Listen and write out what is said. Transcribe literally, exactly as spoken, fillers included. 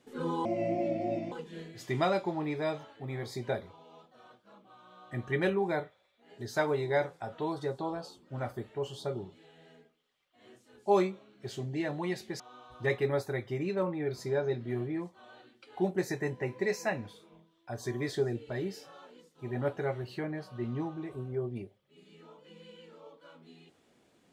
Estimada comunidad universitaria, en primer lugar, les hago llegar a todos y a todas un afectuoso saludo. Hoy es un día muy especial, ya que nuestra querida Universidad del Biobío cumple setenta y tres años al servicio del país y de nuestras regiones de Ñuble y Biobío.